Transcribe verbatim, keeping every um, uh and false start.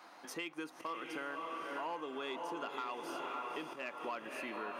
take this punt return all the way to the house. Impact wide receiver